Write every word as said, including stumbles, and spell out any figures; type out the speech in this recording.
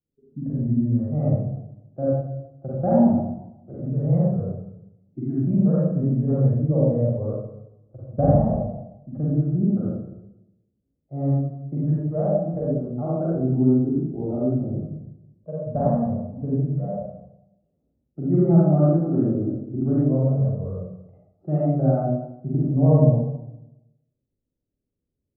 because you're using your hands. That's, that's bad, but use your hands first. If your feet hurt because you've been on your feet all day at work, that's bad, because your feet hurt. And if you're stressed because of outside influences or other things, that's bad, because you're stressed. But here we have Marcus Aurelius, the great Roman emperor, saying that if it's normal